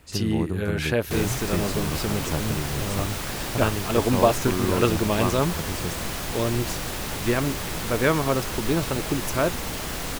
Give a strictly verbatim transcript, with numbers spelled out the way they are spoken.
T-Chef ist, der dann auch so ein bisschen mit rum, äh, ja, alle rumbastelt und alle so gemeinsam. Und wir haben, bei wir haben aber das Problem, das war eine coole Zeit,